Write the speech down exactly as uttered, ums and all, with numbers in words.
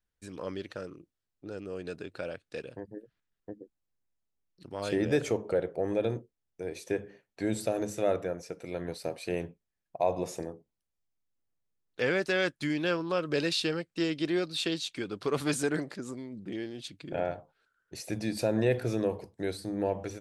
Bizim Amerikan'ın oynadığı karaktere. Hı hı. Hı hı. Vay Şeyi de be. çok garip. Onların e, işte düğün sahnesi vardı yanlış hatırlamıyorsam şeyin ablasının. Evet, evet, düğüne onlar beleş yemek diye giriyordu, şey çıkıyordu. Profesörün kızının düğünü çıkıyordu. Ha. İşte diyor, sen niye kızını okutmuyorsun muhabbeti